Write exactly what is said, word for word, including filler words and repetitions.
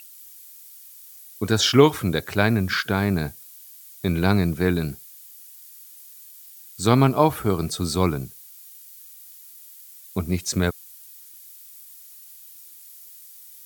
und das Schlurfen der kleinen Steine in langen Wellen. Soll man aufhören zu sollen und nichts mehr